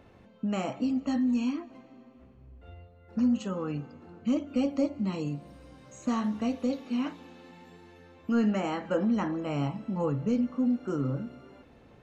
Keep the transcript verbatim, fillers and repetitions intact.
Mẹ yên tâm nhé. Nhưng rồi hết cái Tết này sang cái Tết khác, người mẹ vẫn lặng lẽ ngồi bên khung cửa,